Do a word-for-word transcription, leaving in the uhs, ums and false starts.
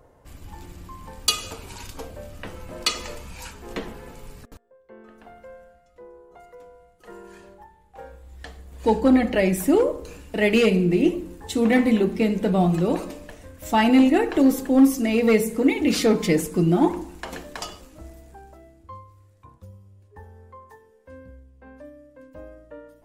Coconut rice ready అయింది. చూడండి look ఎంత బాగుందో. ఫైనల్ గా టూ స్పూన్స్ నెయ్యి వేసుకుని డిష్ అవుట్ చేసుకుందాం.